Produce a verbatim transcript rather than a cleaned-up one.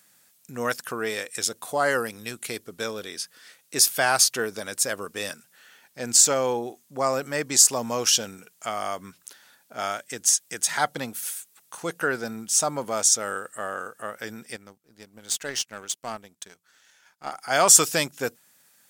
North Korea is acquiring new capabilities is faster than it's ever been. And so while it may be slow motion, um, uh, it's it's happening f- quicker than some of us are, are, are in, in the, the administration are responding to. Uh, I also think that